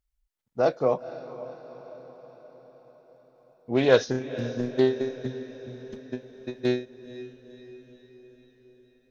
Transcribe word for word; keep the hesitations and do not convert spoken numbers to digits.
D'accord. Oui, ah, c'est des-